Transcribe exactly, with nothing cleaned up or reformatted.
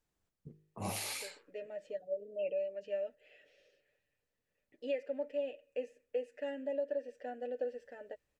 Es demasiado dinero, demasiado. Y es como que es escándalo tras escándalo tras escándalo.